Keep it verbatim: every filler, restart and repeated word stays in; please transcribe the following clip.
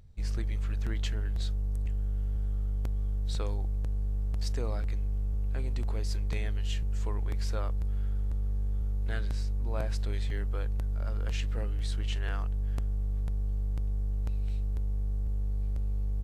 He's sleeping for three turns. So still I can I can do quite some damage before it wakes up. Not as Blastoise here, but uh, I should probably be switching out.